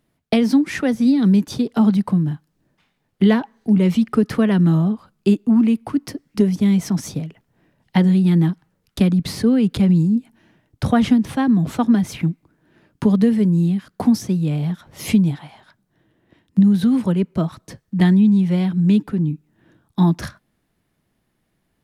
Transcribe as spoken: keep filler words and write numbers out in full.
Elles ont choisi un métier hors du commun, là où la vie côtoie la mort et où l'écoute devient essentielle. Adriana, Calypso et Camille, trois jeunes femmes en formation pour devenir conseillères funéraires, nous ouvrent les portes d'un univers méconnu entre